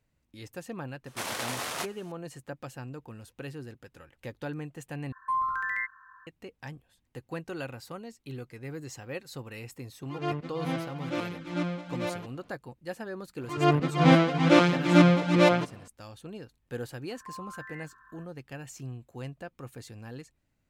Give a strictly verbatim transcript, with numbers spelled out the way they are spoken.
Y esta semana te platicamos qué demonios está pasando con los precios del petróleo, que actualmente están en siete años. Te cuento las razones y lo que debes de saber sobre este insumo que todos usamos diariamente. Como segundo taco, ya sabemos que los hispanos somos uno de cada cinco personas en Estados Unidos, pero ¿sabías que somos apenas uno de cada cincuenta profesionales